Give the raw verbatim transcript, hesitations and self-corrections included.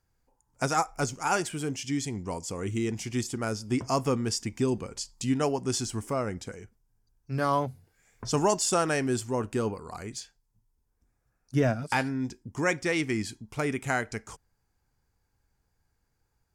As as Alex was introducing Rod, sorry, he introduced him as the other Mister Gilbert. Do you know what this is referring to? No. So Rod's surname is Rod Gilbert, right? Yeah. And Greg Davies played a character called